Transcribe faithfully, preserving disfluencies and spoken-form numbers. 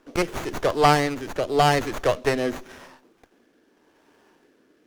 gifts, it's got lions, it's got lives, it's got dinners.